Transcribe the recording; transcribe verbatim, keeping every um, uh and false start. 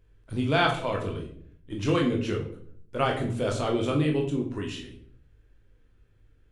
And he laughed heartily, enjoying the joke that I confess I was unable to appreciate.